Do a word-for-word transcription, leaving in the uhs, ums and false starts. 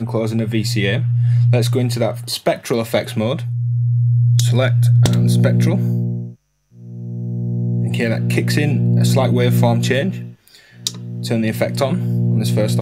closing a V C A. Let's go into that spectral effects mode. Select and spectral. Okay, that kicks in a slight waveform change. Turn the effect on on this first